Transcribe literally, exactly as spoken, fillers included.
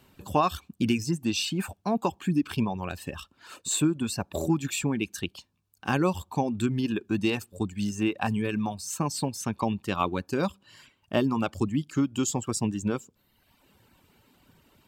Croire, il existe des chiffres encore plus déprimants dans l'affaire, ceux de sa production électrique. Alors qu'en deux mille, E D F produisait annuellement cinq cent cinquante térawattheures, elle n'en a produit que deux cent soixante-dix-neuf.